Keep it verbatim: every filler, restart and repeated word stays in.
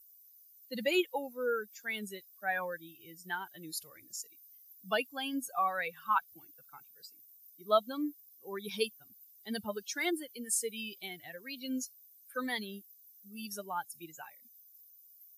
The debate over transit priority is not a new story in the city. Bike lanes are a hot point of controversy. You love them, or you hate them. And the public transit in the city and outer regions, for many, leaves a lot to be desired.